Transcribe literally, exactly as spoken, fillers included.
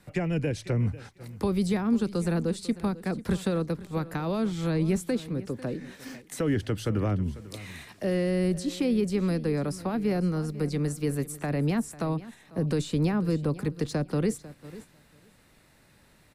pianę deszczem. Powiedziałam, że to z radości płaka- przyroda płakała, że jesteśmy tutaj. Co jeszcze przed wami? E, dzisiaj jedziemy do Jarosławia, no, będziemy zwiedzać Stare Miasto, do Sieniawy, do krypty Czartorysy.